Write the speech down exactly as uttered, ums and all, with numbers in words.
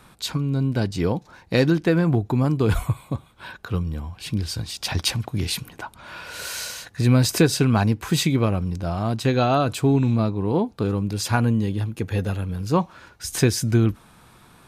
참는다지요. 애들 때문에 못 그만둬요. 그럼요. 신길선 씨 잘 참고 계십니다. 하지만 스트레스를 많이 푸시기 바랍니다. 제가 좋은 음악으로 또 여러분들 사는 얘기 함께 배달하면서 스트레스 늘